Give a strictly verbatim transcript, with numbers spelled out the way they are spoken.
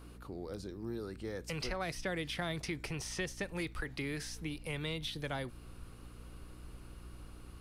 cool as it really gets. Until but I started trying to consistently produce the image that I